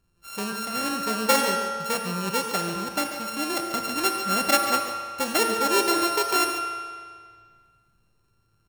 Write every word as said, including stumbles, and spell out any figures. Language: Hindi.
इंसान वही है जब मेरे कंधे पर किसी ने अपना हाथ रखा तो मैं वही